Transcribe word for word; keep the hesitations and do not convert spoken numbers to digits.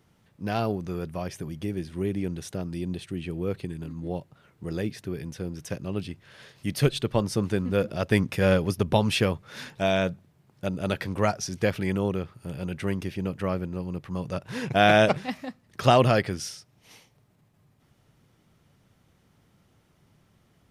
Now the advice that we give is really understand the industries you're working in and what relates to it in terms of technology. You touched upon something that I think uh, was the bombshell, uh, and, and a congrats is definitely in order, uh, and a drink if you're not driving. I don't want to promote that. Uh, Cloud Hikers.